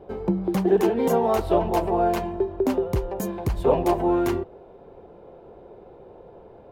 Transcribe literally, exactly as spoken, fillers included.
The dunia wa songo foi, songo foi.